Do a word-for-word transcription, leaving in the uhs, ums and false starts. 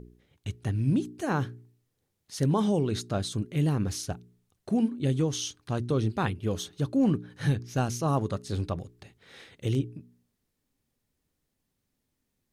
että mitä se mahdollistaisi sun elämässä, kun ja jos, tai toisinpäin, jos ja kun sä saavutat sen sun tavoitteen. Eli